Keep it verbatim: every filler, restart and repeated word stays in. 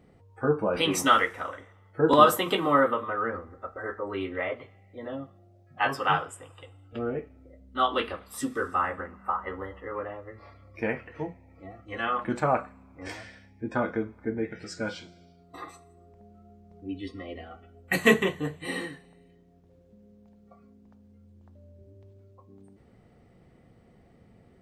Purple, I Pink's think. not her color. Purple. Well, I was thinking more of a maroon, a purpley red, you know? That's okay. what I was thinking. Alright. Not like a super vibrant violet or whatever. Okay, cool. Yeah, you know? Good talk. Yeah. Good talk, good good makeup discussion. We just made up.